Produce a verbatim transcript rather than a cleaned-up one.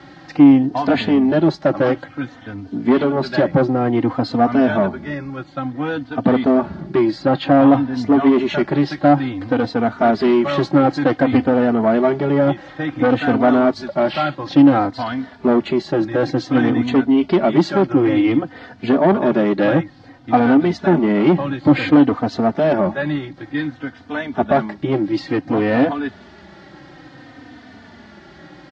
strašný nedostatek vědomosti a poznání Ducha Svatého. A proto bych začal slovy Ježíše Krista, které se nacházejí v šestnácté kapitole Janova Evangelia, verše dvanáct až třináct. Loučí se zde se svými učedníky a vysvětluje jim, že on odejde, ale namísto něj pošle Ducha Svatého. A pak jim vysvětluje,